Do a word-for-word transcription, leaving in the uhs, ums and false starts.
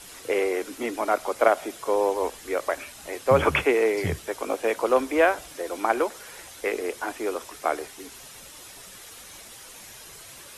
eh, mismo narcotráfico, bueno, eh, todo lo que sí. se conoce de Colombia, de lo malo, eh, han sido los culpables, ¿sí?